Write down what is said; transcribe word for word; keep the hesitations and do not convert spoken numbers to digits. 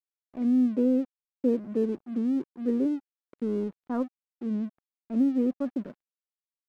and they said they'll be willing to help in any way possible.